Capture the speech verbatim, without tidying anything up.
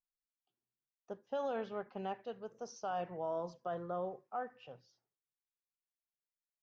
The pillars were connected with the side walls by low arches.